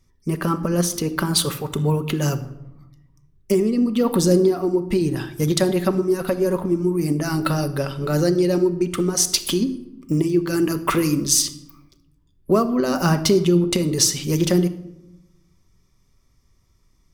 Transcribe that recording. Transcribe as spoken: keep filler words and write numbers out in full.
ne Kampala State Council Football Club. Emirimu gy'okuzannya omupiira yagitandika mu myaka gya lukumi mu lwenda nkaaga ng'azannyira mu Bitumastiki ne Uganda Cranes. Wabula ate egy'obutendesi yagitandika